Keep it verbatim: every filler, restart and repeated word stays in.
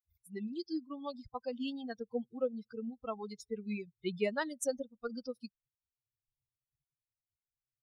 Знаменитую игру многих поколений на таком уровне в Крыму проводят впервые. Региональный центр по подготовке